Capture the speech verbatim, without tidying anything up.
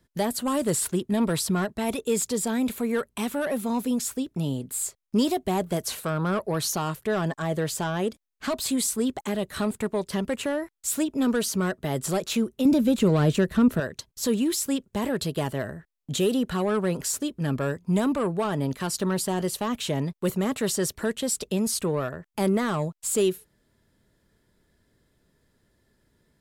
That's why the Sleep Number Smart Bed is designed for your ever-evolving sleep needs. Need a bed that's firmer or softer on either side? Helps you sleep at a comfortable temperature? Sleep Number Smart Beds let you individualize your comfort, so you sleep better together. J D Power ranks Sleep Number number one in customer satisfaction with mattresses purchased in-store. And now, save